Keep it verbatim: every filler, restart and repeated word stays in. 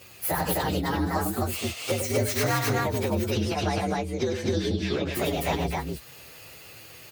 Sag Namen aus, das wird fragen, auf dich, aber er weiß, dürfen die Influencer ja gar nicht.